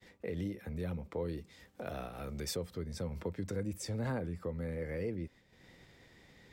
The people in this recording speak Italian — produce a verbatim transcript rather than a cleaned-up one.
e lì andiamo poi a dei software diciamo un po' più tradizionali come Revit.